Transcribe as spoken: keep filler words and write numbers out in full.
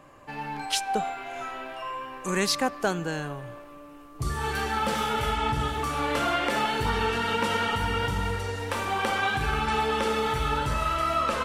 きっと嬉しかったんだよ。